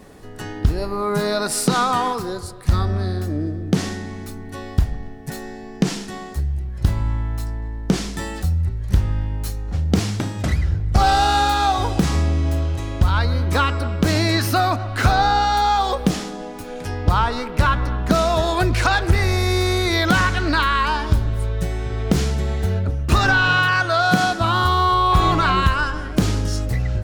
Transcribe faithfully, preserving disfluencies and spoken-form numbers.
Never really saw this coming. Oh, why you got to be so cold? Why you got to go and cut me like a knife and put our love on ice?